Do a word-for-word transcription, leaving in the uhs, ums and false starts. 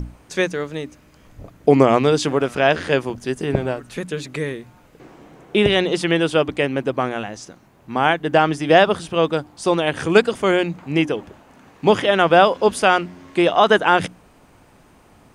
Twitter of niet? Onder andere, ze worden vrijgegeven op Twitter inderdaad. Twitter is gay. Iedereen is inmiddels wel bekend met de banga-lijsten. Maar de dames die wij hebben gesproken stonden er gelukkig voor hun niet op. Mocht je er nou wel op staan, kun je altijd aangeven